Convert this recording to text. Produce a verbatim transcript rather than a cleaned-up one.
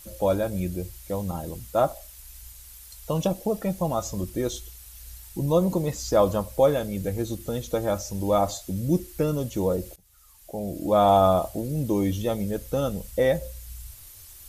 poliamida, que é o nylon, tá? Então, de acordo com a informação do texto, o nome comercial de uma poliamida resultante da reação do ácido butanodioico com o um dois diaminetano é